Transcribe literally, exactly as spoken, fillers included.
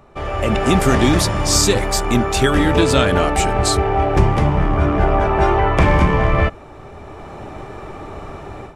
And introduce six interior design options.